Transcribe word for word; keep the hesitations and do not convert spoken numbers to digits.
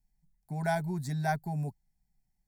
कोडागू जिल्लाको मुख्य